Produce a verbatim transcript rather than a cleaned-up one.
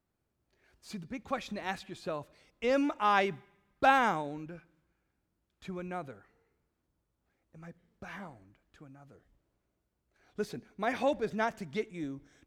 See, the big question to ask yourself, am I bound to another? Am I bound to another? Listen, my hope is not to get you